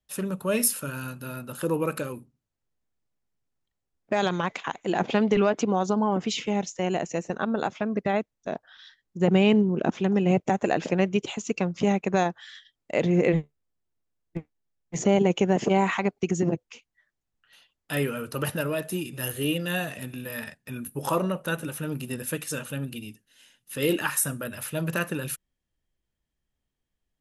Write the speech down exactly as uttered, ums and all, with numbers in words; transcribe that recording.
فيلم كويس فده ده خير وبركة قوي. فعلا معاك حق، الافلام دلوقتي معظمها ما فيش فيها رسالة اساسا، اما الافلام بتاعت زمان والافلام اللي هي بتاعت الالفينات دي تحس كان فيها كده ر- رسالة كده، فيها حاجة بتجذبك. ايوه ايوه، طب احنا دلوقتي لغينا ال- المقارنة بتاعت الافلام الجديدة، فاكس الافلام الجديدة، فايه الاحسن بقى، الافلام بتاعت الالفينات